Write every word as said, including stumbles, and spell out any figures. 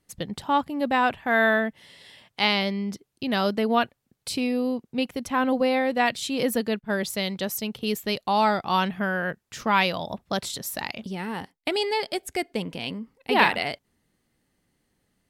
been talking about her, and, you know, they want to make the town aware that she is a good person just in case they are on her trial, let's just say. Yeah. I mean, it's good thinking. I yeah. get it.